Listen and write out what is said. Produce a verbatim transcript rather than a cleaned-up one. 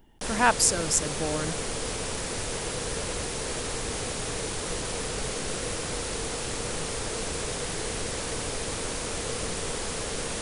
Perhaps so, said Bourne.